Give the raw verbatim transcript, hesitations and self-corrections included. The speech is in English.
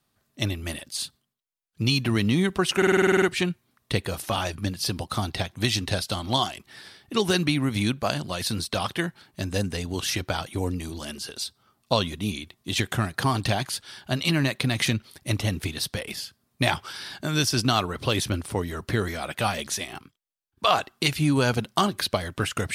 and in minutes. Need to renew your prescription? Take a five-minute simple contact vision test online. It'll then be reviewed by a licensed doctor, and then they will ship out your new lenses. All you need is your current contacts, an internet connection, and ten feet of space. Now, this is not a replacement for your periodic eye exam. But if you have an unexpired prescription,